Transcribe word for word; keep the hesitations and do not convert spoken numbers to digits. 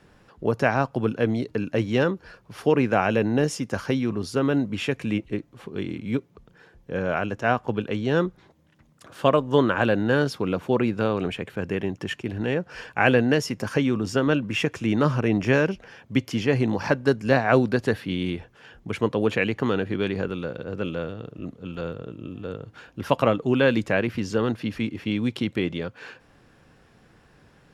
وتعاقب الأيام فرض على الناس تخيل الزمن بشكل على تعاقب الأيام فرض على الناس ولا فرض ولا مش كيف دايرين التشكيل هنايا على الناس تخيل الزمن بشكل نهر جار باتجاه محدد لا عودة فيه. باش ما نطولش عليكم أنا في بالي هذا ال هذا ال الفقرة الأولى لتعريف الزمن في في في ويكيبيديا.